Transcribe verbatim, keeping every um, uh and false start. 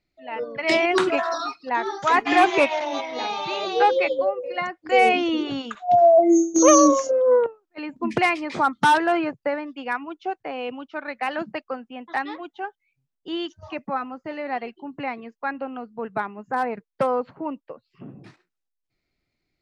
La tres, que cumpla cuatro, que cumpla cinco, que cumpla seis. Uh, feliz cumpleaños, Juan Pablo. Dios te bendiga mucho, te dé muchos regalos, te consientan mucho y que podamos celebrar el cumpleaños cuando nos volvamos a ver todos juntos.